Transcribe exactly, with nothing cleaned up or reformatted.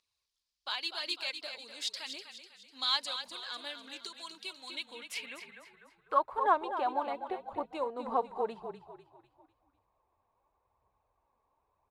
পারিবারিক একটা অনুষ্ঠানে মা যখন আমার মৃত বোনকে মনে করছিল, তখন আমি কেমন একটা ক্ষতি অনুভব করি।